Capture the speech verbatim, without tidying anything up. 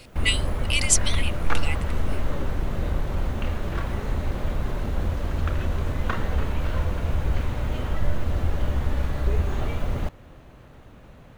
No, it is mine, replied the boy.